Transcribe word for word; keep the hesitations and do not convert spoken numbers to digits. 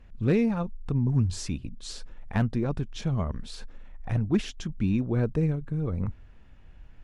Lay out the moon seeds and the other charms, and wish to be where they are going.